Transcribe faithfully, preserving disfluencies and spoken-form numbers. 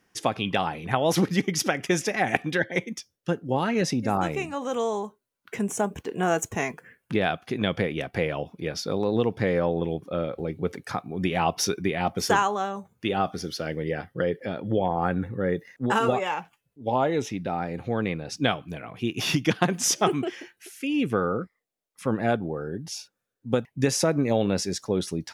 fucking dying. How else would you expect this to end, right? But why is he He's dying? Looking a little consumptive. No, that's pink. Yeah, no, pale. Yeah, pale. Yes, a little pale, a little uh, like with the the opposite, the opposite, sallow, the opposite sanguine. Yeah, right. Uh, wan, right. W- oh wh- yeah. Why is he dying? Horniness? No, no, no. He he got some fever from Edwards, but this sudden illness is closely